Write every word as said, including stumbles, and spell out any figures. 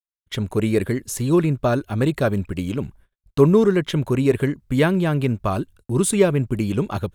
லட்சம் கொரியர்கள் சியோலின்பால் அமெரிக்காவின் பிடியிலும், தொண்ணூறு லட்சம் கொரியர்கள் பியாங்யாங்கின் பால் உருசுயாவின் பிடியிலும் அகப்பட்டனர்.